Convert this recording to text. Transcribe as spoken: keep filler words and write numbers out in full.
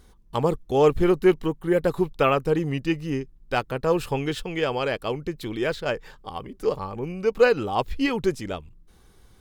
আমার কর ফেরতের প্রক্রিয়াটা খুব তাড়াতাড়ি মিটে গিয়ে টাকাটাও সঙ্গে সঙ্গে আমার অ্যাকাউন্টে চলে আসায় আমি তো আনন্দে প্রায় লাফিয়ে উঠেছিলাম।